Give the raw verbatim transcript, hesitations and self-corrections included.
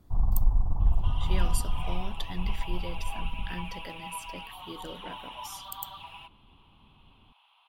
She also fought and defeated some antagonistic feudal rebels.